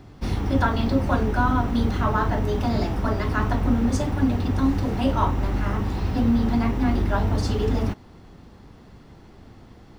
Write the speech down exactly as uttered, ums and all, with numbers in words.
คือตอนนี้ทุกคนก็มีภาวะแบบนี้กันหลายๆคนนะคะแต่คุณไม่ใช่คนเดียวที่ต้องถูกให้ออกนะคะยังมีพนักงานอีกร้อยกว่าชีวิตเลยค่ะ